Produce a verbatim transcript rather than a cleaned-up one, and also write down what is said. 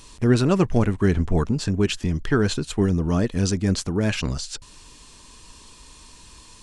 There is another point of great importance in which the empiricists were in the right as against the rationalists.